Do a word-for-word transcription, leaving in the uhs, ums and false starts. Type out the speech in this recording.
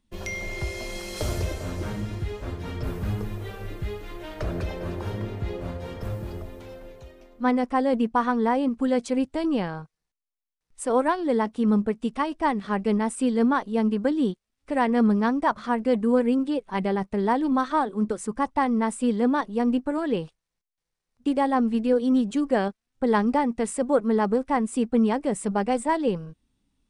Manakala di Pahang lain pula ceritanya. Seorang lelaki mempertikaikan harga nasi lemak yang dibeli kerana menganggap harga dua ringgit adalah terlalu mahal untuk sukatan nasi lemak yang diperoleh. Di dalam video ini juga, pelanggan tersebut melabelkan si peniaga sebagai zalim.